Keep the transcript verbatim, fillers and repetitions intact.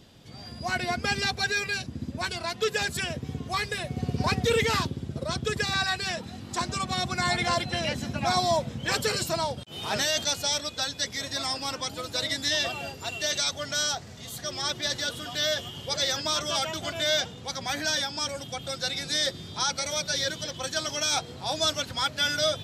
వాడి ఎమ్మెల్యే పదవిని వాడిని రద్దు చేసి వాడిని మంత్రిగా రద్దు చేయాలని చంద్రబాబు నాయుడు గారికి మేము హెచ్చరిస్తున్నాం. అనేక సార్లు దళిత గిరిజనులు అవమానపరచడం జరిగింది. అంతేకాకుండా ఇసుక మాఫియా చేస్తుంటే ఒక ఎంఆర్ఓ అడ్డుకుంటే ఒక మహిళా ఎంఆర్ఓను కొట్టడం జరిగింది. ఆ తర్వాత ఎరుకుల ప్రజలను కూడా అవమానపరిచి మాట్లాడాడు.